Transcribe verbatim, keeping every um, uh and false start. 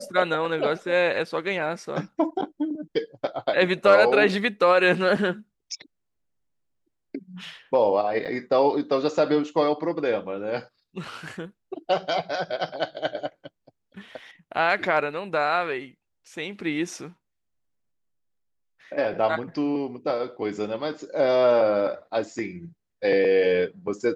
mostrar, não. O negócio é, é só ganhar, só. É vitória atrás Então, de vitória, né? bom, aí- então, então já sabemos qual é o problema, né? Ah, cara, não dá, velho. Sempre isso. É, dá Ah, muito, muita coisa, né? Mas, ah, assim, é, você